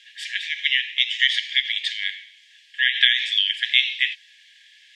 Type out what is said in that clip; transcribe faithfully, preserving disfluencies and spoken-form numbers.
especially when you introduce a puppy to a great Dane's life. It, it,